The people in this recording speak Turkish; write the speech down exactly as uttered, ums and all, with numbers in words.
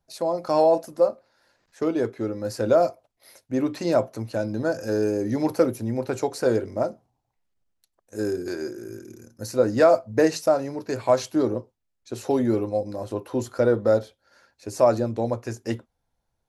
Şu an kahvaltıda şöyle yapıyorum mesela. Bir rutin yaptım kendime. Ee, yumurta rutini. Yumurta çok severim ben. Ee, Mesela ya beş tane yumurtayı haşlıyorum. İşte soyuyorum, ondan sonra tuz, karabiber, işte sadece yanına domates